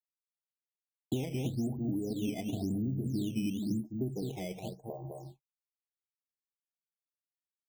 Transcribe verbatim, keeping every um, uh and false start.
Er besuchte die Akademie der Bildenden Künste bei Kai Packard.